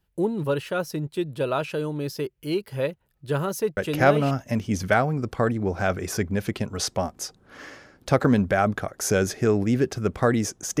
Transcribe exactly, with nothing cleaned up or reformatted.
उन वर्षा सिंचित जलाशयों में से एक है जहां से Kavanaugh, and he's vowing the party will have a significant response. Tuckerman Babcock says he'll leave it to the party's state